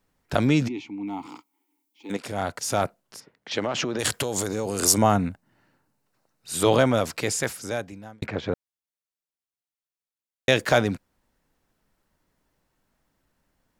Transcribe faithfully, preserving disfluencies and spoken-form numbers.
תמיד יש מונח שנקרא קצת, כשמשהו הולך טוב ולאורך זמן, זורם עליו כסף, זה הדינמיקה של יותר קל עם